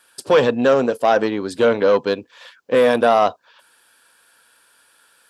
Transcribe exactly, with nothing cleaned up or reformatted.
this point had known that five eighty was going to open. And uh,